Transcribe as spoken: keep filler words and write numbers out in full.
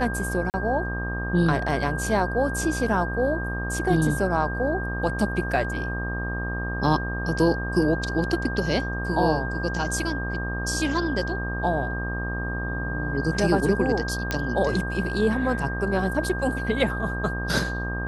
시간 칫솔하고 음. 아, 아, 양치하고 치실하고 시간 음. 칫솔하고 워터픽까지. 아, 너 그 워터픽도 해? 그거 어. 그거 다 시간 그 치실 하는데도? 어. 너 되게 오래 걸리겠다, 이 닦는데. 어, 이, 이, 이 한 번 닦으면 한 삼십 분 걸려.